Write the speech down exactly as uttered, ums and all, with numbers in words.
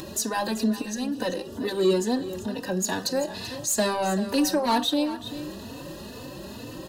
It's rather confusing, but it really isn't when it comes down to it. So um, thanks for watching.